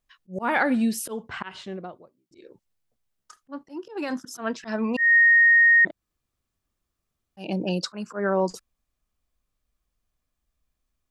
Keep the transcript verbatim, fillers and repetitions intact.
Why are you so passionate about what you do? Well, thank you again so much for having me. I am a twenty-four-year-old